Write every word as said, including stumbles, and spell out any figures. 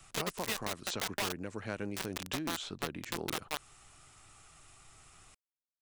I thought a private secretary never had anything to do, said Lady Julia.